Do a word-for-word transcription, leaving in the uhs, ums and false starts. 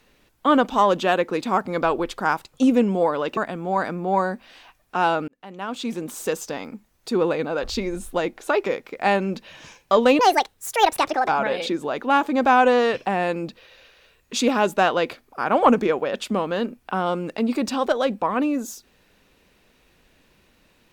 unapologetically talking about witchcraft even more, like more and more and more. Um, and now she's insisting to Elena that she's like psychic, and Elena is like straight up skeptical about right. it. She's like laughing about it, and she has that like, I don't want to be a witch moment. Um, and you could tell that like Bonnie's